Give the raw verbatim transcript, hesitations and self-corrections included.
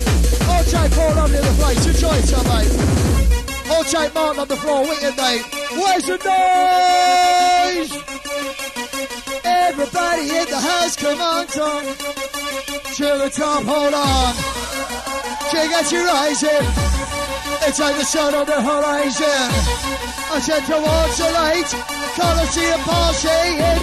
Hold tight, Paul, lovely in the place. Enjoy yourself, mate. Hold tight, Martin on the floor. Wicked, mate. Where's the noise? Everybody in the house, come on, Tom. To the top, hold on. Check out your rising. It's like the sun on the horizon. I said towards the light. Coliseum party.